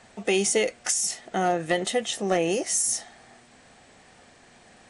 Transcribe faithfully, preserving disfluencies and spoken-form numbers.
Basics uh, vintage lace.